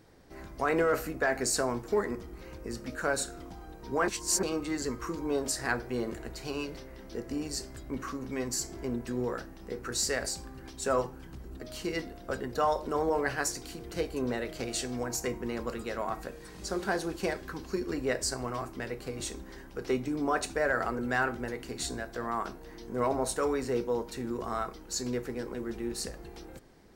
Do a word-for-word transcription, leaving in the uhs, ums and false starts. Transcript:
Why neurofeedback is so important is because once changes, improvements have been attained, that these improvements endure, they persist. So a kid, an adult, no longer has to keep taking medication once they've been able to get off it. Sometimes we can't completely get someone off medication, but they do much better on the amount of medication that they're on. And they're almost always able to uh, significantly reduce it.